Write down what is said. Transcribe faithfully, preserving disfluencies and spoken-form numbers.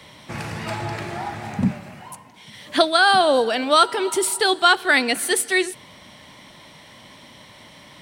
Hello, and welcome to Still Buffering, a Sisters